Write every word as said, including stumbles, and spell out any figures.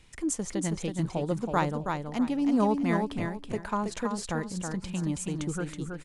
consisted in taking hold of the bridle and giving the old mare a kick that caused her to start instantaneously to her feet.